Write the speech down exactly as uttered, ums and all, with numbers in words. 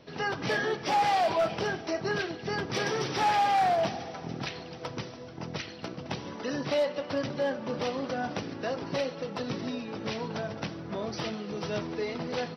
दिल है तो फिर दर्द होगा, दर्द है तो दिल ही होगा, मौसम गुजरते